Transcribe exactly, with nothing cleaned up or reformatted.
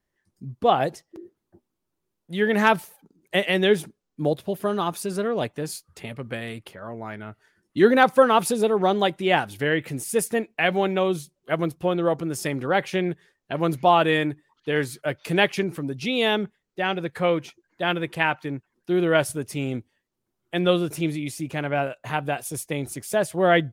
But you're going to have, and, and there's multiple front offices that are like this, Tampa Bay, Carolina. You're going to have front offices that are run like the Avs, very consistent. Everyone knows, everyone's pulling the rope in the same direction. Everyone's bought in. There's a connection from the G M down to the coach, down to the captain, through the rest of the team. And those are the teams that you see kind of have that sustained success, where I